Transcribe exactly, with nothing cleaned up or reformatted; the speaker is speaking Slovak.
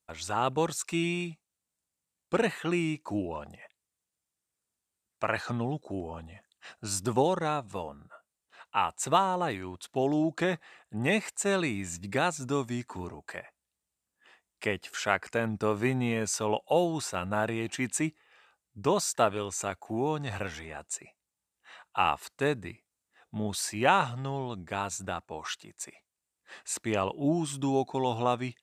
až záborský prchlý kôň. Prchnul kôň z dvora von a cválajúc po lúke nechcel ísť gazdovi ku ruke. Keď však tento vyniesol ousa na riečici, dostavil sa kôň hržiaci. A vtedy mu siahnul gazda po štici. Spial úzdu okolo hlavy